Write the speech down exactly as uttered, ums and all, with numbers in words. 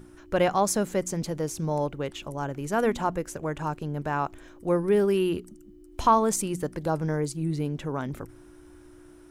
But it also fits into this mold, which a lot of these other topics that we're talking about were really policies that the governor is using to run for.